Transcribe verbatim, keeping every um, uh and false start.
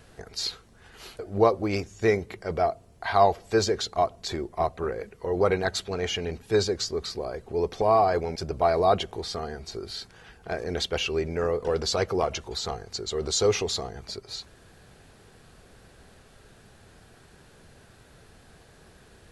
What we think about how physics ought to operate, or what an explanation in physics looks like, will apply when to the biological sciences, uh, and especially neuro, or the psychological sciences, or the social sciences.